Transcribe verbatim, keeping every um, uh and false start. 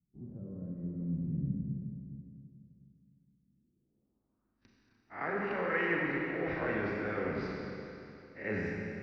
I don't know, man. We can offer yourselves as